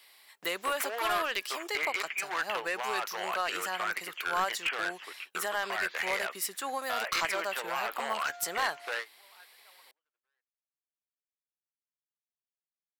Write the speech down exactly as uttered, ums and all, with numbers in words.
내부에서 끌어올리기 힘들 것 같잖아요. 외부에 누군가 이 사람을 계속 도와주고 이 사람에게 구원의 빛을 조금이라도 가져다 줘야 할 것만 같지만